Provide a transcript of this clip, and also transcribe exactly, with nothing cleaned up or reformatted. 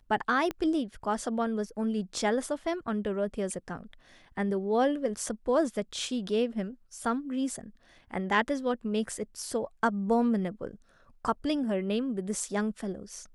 But I believe Casaubon was only jealous of him on Dorothea's account, and the world will suppose that she gave him some reason, and that is what makes it so abominable, coupling her name with this young fellow's.